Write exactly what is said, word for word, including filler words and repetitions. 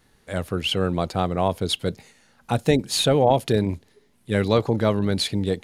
efforts during my time in office. But I think so often, you know, local governments can get